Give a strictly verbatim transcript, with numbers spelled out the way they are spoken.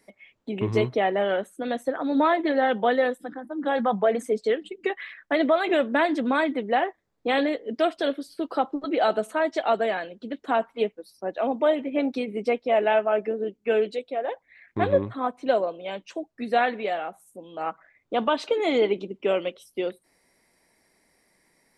Hı hı. Gidilecek yerler arasında mesela, ama Maldivler Bali arasında kalsam galiba Bali seçerim. Çünkü hani bana göre bence Maldivler yani dört tarafı su kaplı bir ada. Sadece ada yani. Gidip tatil yapıyorsun sadece. Ama Bali'de hem gezilecek yerler var, gözü, görülecek yerler, Hı hem de hı. tatil alanı. Yani çok güzel bir yer aslında. Ya başka nerelere gidip görmek istiyorsun?